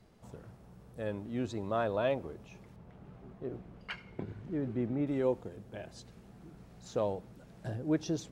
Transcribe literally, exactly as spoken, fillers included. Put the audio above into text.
And using my language, it, it would be mediocre at best. So, uh, which is